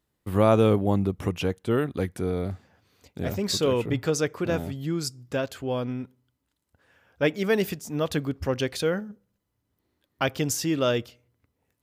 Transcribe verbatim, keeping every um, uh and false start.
rather want the projector, like the. Yeah, I think projector. so because I could yeah. have used that one. Like even if it's not a good projector, I can see like